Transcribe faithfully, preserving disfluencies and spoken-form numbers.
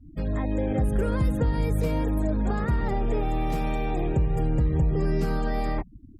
А ты раскрой свое сердце, поверь.